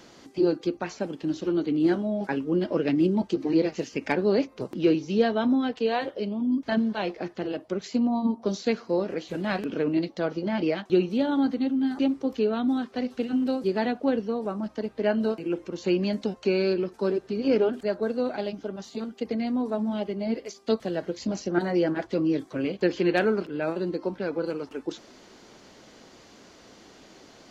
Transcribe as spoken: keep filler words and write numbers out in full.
Digo, ¿qué pasa? Porque nosotros no teníamos algún organismo que pudiera hacerse cargo de esto. Y hoy día vamos a quedar en un stand-by hasta el próximo Consejo Regional, reunión extraordinaria, y hoy día vamos a tener un tiempo que vamos a estar esperando llegar a acuerdo, vamos a estar esperando los procedimientos que los CORES pidieron. De acuerdo a la información que tenemos, vamos a tener stock en la próxima semana, día martes o miércoles. Del general la orden de compra de acuerdo a los recursos.